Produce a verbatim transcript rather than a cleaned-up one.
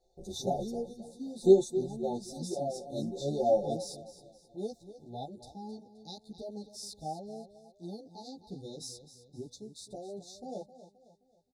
Legislature, Fiercely C C S and A R S, with longtime academic scholar and activist Richard Starr Schultz